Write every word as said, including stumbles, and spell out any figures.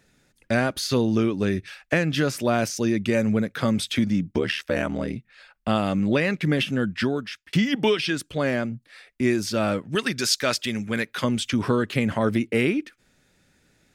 Absolutely. And just lastly, again, when it comes to the Bush family, um, Land Commissioner George P. Bush's plan is uh, really disgusting when it comes to Hurricane Harvey aid.